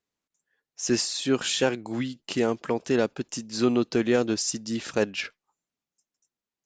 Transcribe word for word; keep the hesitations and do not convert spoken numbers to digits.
C'est sur Chergui qu'est implantée la petite zone hôtelière de Sidi Fredj.